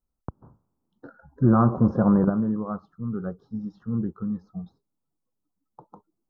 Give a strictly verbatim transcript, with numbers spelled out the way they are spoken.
L'un concernait l'amélioration de l'acquisition des connaissances.